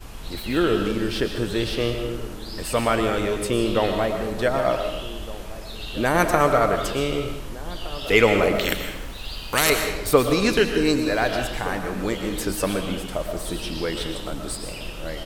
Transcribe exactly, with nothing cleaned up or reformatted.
If you're in a leadership position and somebody on your team don't like their job, nine times out of ten, they don't like you, right? So these are things that I just kind of went into some of these tougher situations understanding, right?